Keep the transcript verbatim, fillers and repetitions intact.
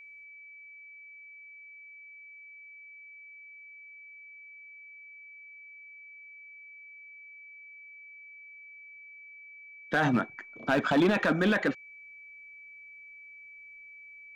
فاهمك. طيب خليني اكمل لك